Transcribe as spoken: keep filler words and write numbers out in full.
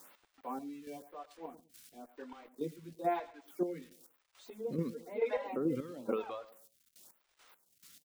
Finally, uh, Cross one. After my dick of a dad destroyed it. See you later. Mm. Amen. Early buck.